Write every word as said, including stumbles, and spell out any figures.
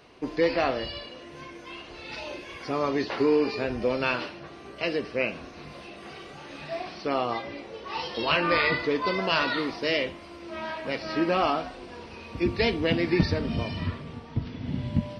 Take away some of his fruits and dona as a friend. So one day Chaitanya Mahaprabhu said that Sridhar, you take benediction from me.